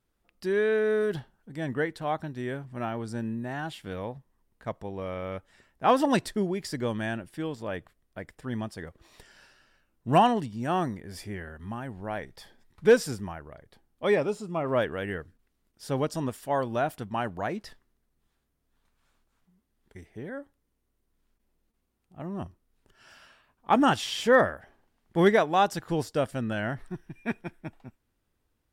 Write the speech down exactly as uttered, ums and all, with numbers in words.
Dude, again, great talking to you. When I was in Nashville, a couple, uh, that was only two weeks ago, man. It feels like like three months ago. Ronald Young is here. My right. This is my right. Oh, yeah, this is my right right here. So what's on the far left of my right? Be here? I don't know. I'm not sure. But we got lots of cool stuff in there.